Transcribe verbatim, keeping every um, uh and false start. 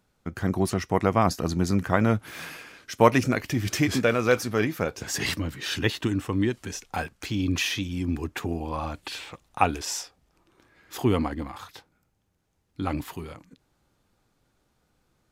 kein großer Sportler warst. Also mir sind keine sportlichen Aktivitäten deinerseits überliefert. Da sehe ich mal, wie schlecht du informiert bist. Alpinski, Motorrad, alles. Früher mal gemacht. Lang früher.